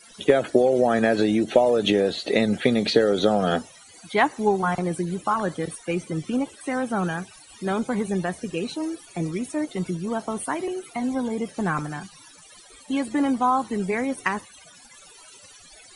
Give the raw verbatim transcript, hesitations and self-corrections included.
Jeff Woolwine as a ufologist in Phoenix, Arizona. Jeff Woolwine is a ufologist based in Phoenix, Arizona, known for his investigations and research into U F O sightings and related phenomena. He has been involved in various aspects